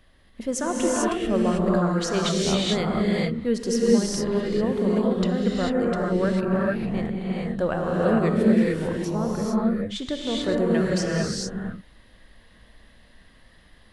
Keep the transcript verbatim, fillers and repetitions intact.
If his object was to prolong the conversation about Lynn, he was disappointed, for the old woman turned abruptly to her working, and, though Ellen lingered for a few moments longer, she took no further notice of him.